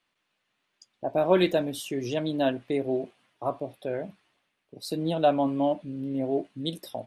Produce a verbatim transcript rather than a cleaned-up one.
La parole est à Monsieur Germinal Peiro, rapporteur, pour soutenir l'amendement numéro mille trente.